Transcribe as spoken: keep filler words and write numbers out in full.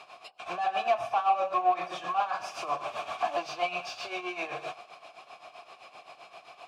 Na minha fala do oito de março, a gente